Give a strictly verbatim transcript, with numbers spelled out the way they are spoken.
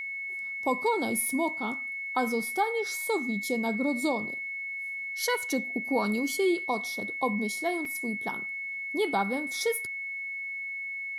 Pokonaj smoka, a zostaniesz sowicie nagrodzony. Szewczyk ukłonił się i odszedł, obmyślając swój plan. Niebawem wszystko